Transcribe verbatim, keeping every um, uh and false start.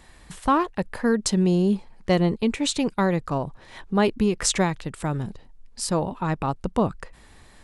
The thought occurred to me that an interesting article might be extracted from it, so I bought the book.